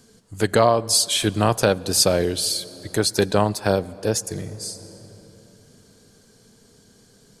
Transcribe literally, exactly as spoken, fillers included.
The gods should not have desires because they don't have destinies.